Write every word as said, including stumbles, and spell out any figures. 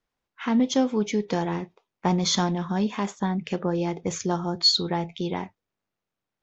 همه جا وجود دارد و نشانه‌هایی هستند که باید اصلاحات صورت گیرد.